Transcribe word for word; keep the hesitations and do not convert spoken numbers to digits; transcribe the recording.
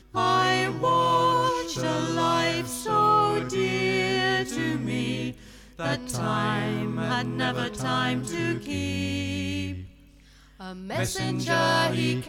I watched a life so dear to me that time had never time to keep. A messenger he